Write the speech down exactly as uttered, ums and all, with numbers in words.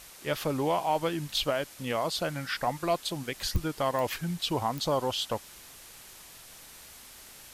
Er verlor aber im zweiten Jahr seinen Stammplatz und wechselte daraufhin zu Hansa Rostock.